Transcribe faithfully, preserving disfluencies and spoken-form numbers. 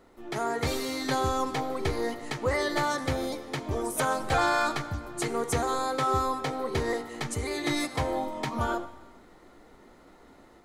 Alilambuye welani musanga chino chala